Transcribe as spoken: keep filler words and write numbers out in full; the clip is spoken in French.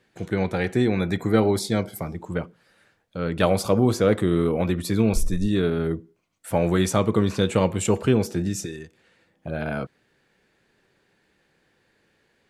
complémentarité. On a découvert aussi un peu, enfin découvert. Euh, Garance Rabot, c'est vrai que en début de saison, on s'était dit, enfin, euh, on voyait ça un peu comme une signature un peu surprise. On s'était dit, c'est, elle a